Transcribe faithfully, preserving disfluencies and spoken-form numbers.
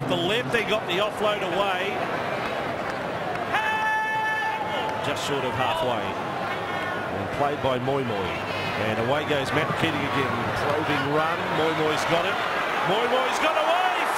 The left, they got the offload away. Just short of halfway. And played by Moi Moi. And away goes Matt Keating again. Probing run. Moi Moi's got it. Moi Moi's got away.